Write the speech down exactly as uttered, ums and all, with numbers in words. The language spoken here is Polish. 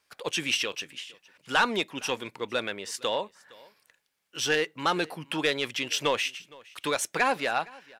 Oczywiście, oczywiście. Dla mnie kluczowym problemem jest to, że mamy kulturę niewdzięczności, która sprawia,